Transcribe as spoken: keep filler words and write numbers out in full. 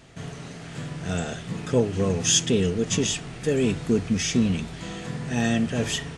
uh, cold roll steel, which is very good machining. And I've